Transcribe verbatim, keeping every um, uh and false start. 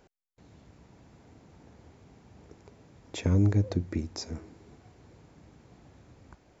чанга тупица